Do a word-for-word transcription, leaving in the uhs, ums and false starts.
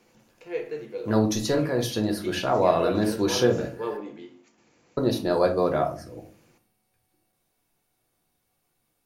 Nauczycielka jeszcze nie słyszała, ale my słyszymy. To nieśmiałego razu.